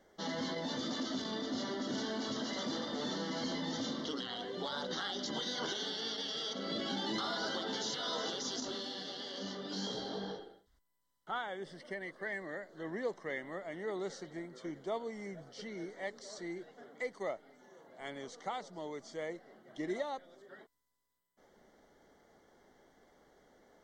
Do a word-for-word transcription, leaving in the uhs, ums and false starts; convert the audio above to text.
Tonight, what height will hit? Oh, when the showcase is lit. Hi, this is Kenny Kramer, the real Kramer, and you're listening to W G X C Acra. And as Cosmo would say, giddy up.